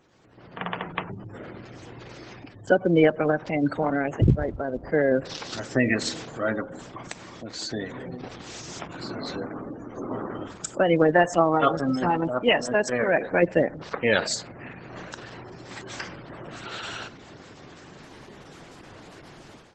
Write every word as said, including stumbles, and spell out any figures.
It's up in the upper left-hand corner, I think, right by the curve. I think it's right up, let's see. This is it. Well, anyway, that's all right, Mister Simon. Yes, that's there. Correct, right there. Yes.